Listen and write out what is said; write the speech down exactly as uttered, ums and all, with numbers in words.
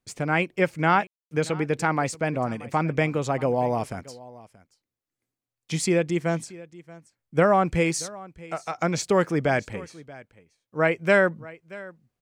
tonight. If not, this will be the time I spend on it. If I'm the Bengals, I go all offense. Did you see that defense? They're on pace, uh, an historically bad pace, right? They're